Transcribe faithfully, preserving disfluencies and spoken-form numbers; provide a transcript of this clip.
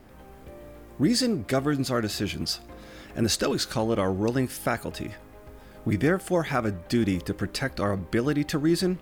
Reason governs our decisions, and the Stoics call it our ruling faculty. We therefore have a duty to protect our ability to reason